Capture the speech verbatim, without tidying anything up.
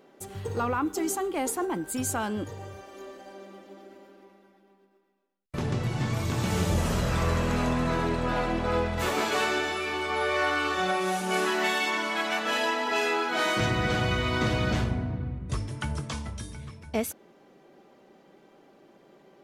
瀏覽最新嘅新聞資訊。S